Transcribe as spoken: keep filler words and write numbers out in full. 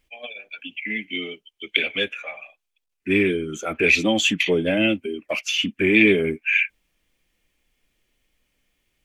l'habitude de, de permettre à des intervenants citoyens de participer